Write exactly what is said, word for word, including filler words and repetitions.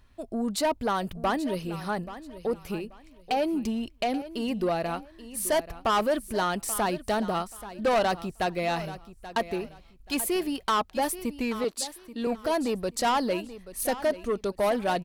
ਊਰਜਾ ਪਲਾਂਟ ਬਣ ਰਹੇ ਹਨ, ਉੱਥੇ ਐੱਨ ਡੀ ਐੱਮ ਏ ਦੁਆਰਾ ਸੱਤ ਪਾਵਰ ਪਲਾਂਟ ਸਾਈਟਾਂ ਦਾ ਦੌਰਾ ਕੀਤਾ ਗਿਆ ਹੈ ਅਤੇ ਕਿਸੇ ਵੀ ਆਪਦਾ ਸਥਿਤੀ ਵਿੱਚ ਲੋਕਾਂ ਦੇ ਬਚਾਅ ਲਈ ਸਖ਼ਤ ਪ੍ਰੋਟੋਕਾਲ ਰਾਜ